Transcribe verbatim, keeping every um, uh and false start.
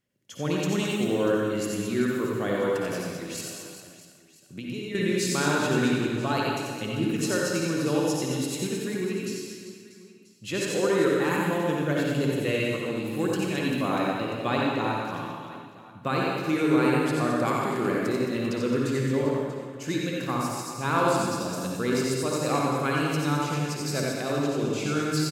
twenty twenty-four is the year for prioritizing yourself. Begin your new smile journey with Byte, and you can start seeing results in just two to three weeks. Just order your at-home impression kit today for only fourteen ninety-five at byte dot com. Byte clear liners are doctor-directed and delivered to your door. Treatment costs thousands less than braces, plus they offer financing options, accept eligible insurance,